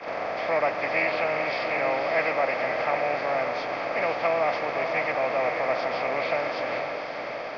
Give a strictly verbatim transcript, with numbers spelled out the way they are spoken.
product divisions, you know, everybody can come over and, you know, tell us what they think about our products and solutions.